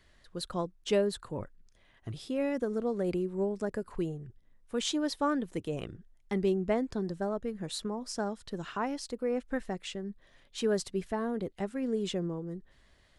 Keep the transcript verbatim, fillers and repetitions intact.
was called Joe's Court, and here the little lady ruled like a queen, for she was fond of the game, and being bent on developing her small self to the highest degree of perfection, she was to be found at every leisure moment